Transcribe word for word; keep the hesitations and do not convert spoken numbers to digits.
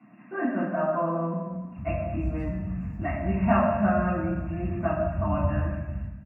So it's a double experience. Like we helped her reduce some soreness